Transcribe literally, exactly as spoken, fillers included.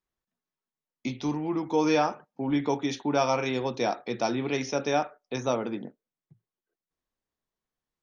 Iturburu-kodea publikoki eskuragarri egotea eta libre izatea ez da berdina.